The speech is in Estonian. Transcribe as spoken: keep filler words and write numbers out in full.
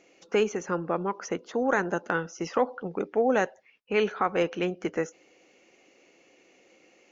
teise samba makseid suurendada, siis rohkem kui pooled L H V klientidest